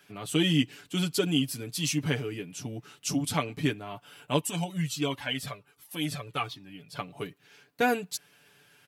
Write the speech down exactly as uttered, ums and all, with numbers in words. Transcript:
那所以就是珍妮只能继续配合演出、出唱片啊，然后最后预计要开一场非常大型的演唱会，但